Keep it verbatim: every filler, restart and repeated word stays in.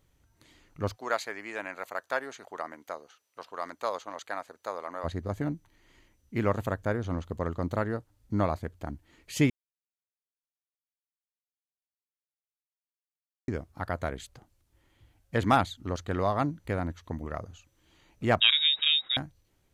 Los curas se dividen en refractarios y juramentados. Los juramentados son los que han aceptado la nueva situación y los refractarios son los que, por el contrario, no la aceptan. Sí, acatar esto. Es más, los que lo hagan quedan excomulgados. Y a